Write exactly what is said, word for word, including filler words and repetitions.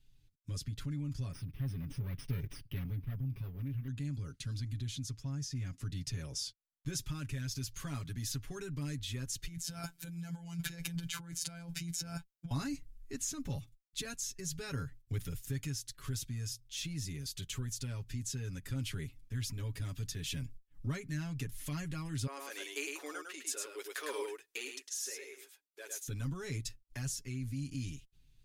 Must be twenty-one plus and present in select states. Gambling problem? Call one eight hundred gambler. Terms and conditions apply. See app for details. This podcast is proud to be supported by Jets Pizza, the number one pick in Detroit-style pizza. Why? It's simple. Jets is better. With the thickest, crispiest, cheesiest Detroit-style pizza in the country, there's no competition. Right now, get five dollars off any eight-corner pizza with code eight save. That's the number eight, S A V E.